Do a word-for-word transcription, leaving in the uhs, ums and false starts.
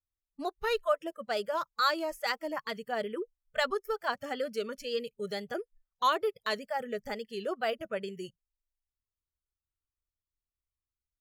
ముప్పై కోట్లకు పైగా ఆయా శాఖల అధికారులు ప్రభుత్వ ఖాతాలో జమ చేయని ఉదంతం ఆడిట్ అధికారుల తనిఖీలో బయటపడింది.